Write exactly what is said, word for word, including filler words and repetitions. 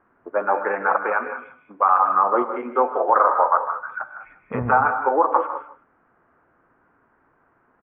Duten aukeren artean, ba, nobait tinto gogorrakoa bat. Eta gogortasun.